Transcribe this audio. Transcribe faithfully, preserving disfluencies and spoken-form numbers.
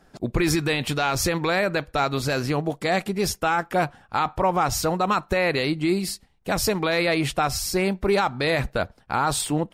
O presidente da Assembleia, deputado Zezinho Albuquerque, destaca a aprovação da matéria e diz que a Assembleia está sempre aberta a assuntos